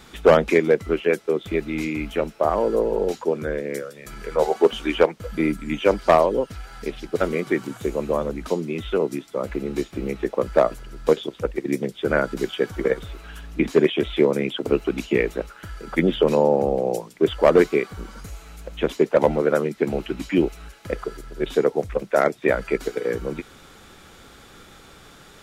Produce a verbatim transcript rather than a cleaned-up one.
visto anche il progetto sia di Giampaolo con eh, il nuovo corso di, Gian, di, di Giampaolo, e sicuramente il secondo anno di commisso ho visto anche gli investimenti e quant'altro, che poi sono stati ridimensionati per certi versi, viste le cessioni soprattutto di Chiesa, e quindi sono due squadre che ci aspettavamo veramente molto di più, ecco, che potessero confrontarsi anche per non dire